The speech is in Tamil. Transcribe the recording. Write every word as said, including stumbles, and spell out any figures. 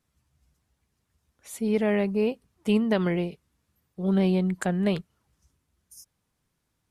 சீரழகே! தீந்தமிழே! உனையென் கண்ணை